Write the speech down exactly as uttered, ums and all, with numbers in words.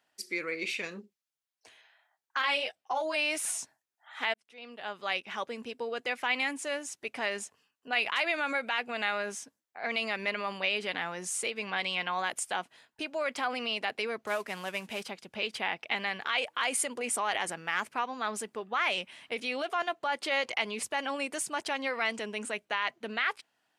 inspiration? I always have dreamed of like helping people with their finances because like I remember back when I was earning a minimum wage and I was saving money and all that stuff, people were telling me that they were broke and living paycheck to paycheck. And then I, I simply saw it as a math problem. I was like, but why? If you live on a budget and you spend only this much on your rent and things like that, the math